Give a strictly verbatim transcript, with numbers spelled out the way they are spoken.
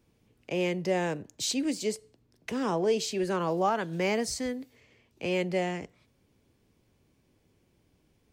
And um, she was just, golly, she was on a lot of medicine. And uh,